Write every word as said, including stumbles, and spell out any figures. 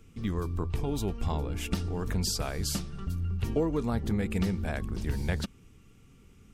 your proposal polished or concise, or would like to make an impact with your next